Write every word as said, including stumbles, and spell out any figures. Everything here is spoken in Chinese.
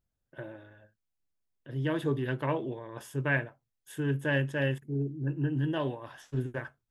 呃要求比较高，我失败了，是在在是轮轮轮到我是不是啊？